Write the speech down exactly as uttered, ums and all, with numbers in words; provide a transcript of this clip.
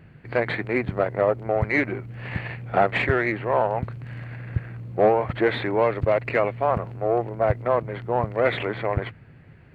He thinks he needs a back garden more than you do. I'm sure he's wrong. More just as he was about Califano. Moreover, McNaughton is going restless on his